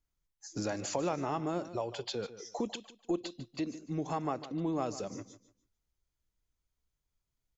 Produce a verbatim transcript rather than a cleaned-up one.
Sein voller Name lautete Qutb ud-Din Muhammad Muazzam.